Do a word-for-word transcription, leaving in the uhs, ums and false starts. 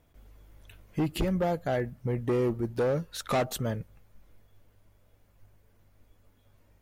He came back at midday with the Scotsman.